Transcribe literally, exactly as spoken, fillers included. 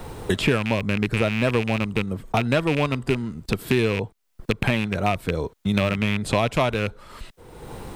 to cheer them up, man, because I never want them to, I never want them to feel the pain that I felt. You know what I mean? So I try to